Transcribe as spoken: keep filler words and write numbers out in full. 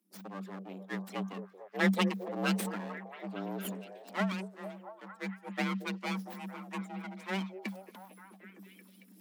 I'll take it. I'll take it for the next time. All right. I'll take the